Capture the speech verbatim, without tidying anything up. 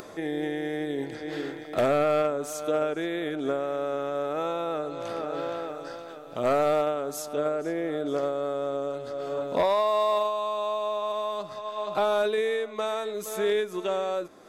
asqarilan asqarilan oh ali man siz